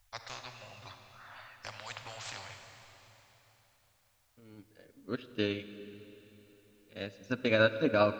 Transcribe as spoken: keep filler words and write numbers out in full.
a todo mundo. É muito bom o filme. Hum, é, gostei. É, essa pegada é legal.